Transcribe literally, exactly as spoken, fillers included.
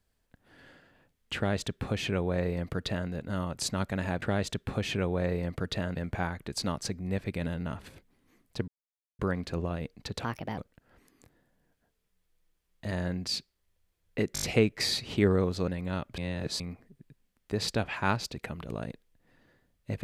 tries to push it away and pretend that, no, it's not going to have, tries to push it away and pretend impact, it's not significant enough to bring to light, to talk about. And it takes heroes living up. And this stuff has to come to light.